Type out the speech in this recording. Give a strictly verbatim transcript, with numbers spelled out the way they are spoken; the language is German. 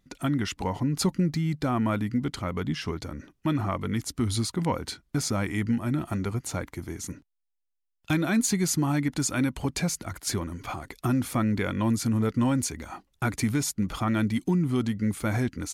Angesprochen, zucken die damaligen Betreiber die Schultern. Man habe nichts Böses gewollt, es sei eben eine andere Zeit gewesen. Ein einziges Mal gibt es eine Protestaktion im Park, Anfang der neunzehnhundertneunziger. Aktivisten prangern die unwürdigen Verhältnisse